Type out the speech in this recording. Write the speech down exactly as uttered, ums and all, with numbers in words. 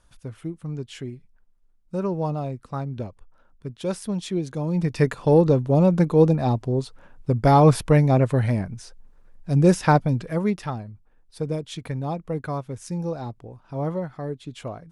the fruit from the tree. Little One-Eye climbed up, but just when she was going to take hold of one of the golden apples, the bough sprang out of her hands. And this happened every time, so that she could not break off a single apple, however hard she tried.